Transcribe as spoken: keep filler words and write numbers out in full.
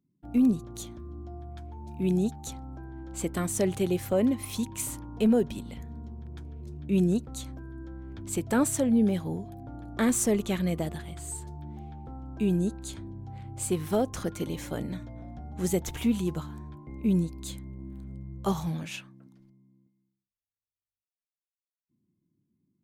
unique. Unique, c'est un seul téléphone fixe et mobile. Unique, c'est un seul numéro, un seul carnet d'adresses. Unique, c'est votre téléphone. Vous êtes plus libre. Unique. Orange.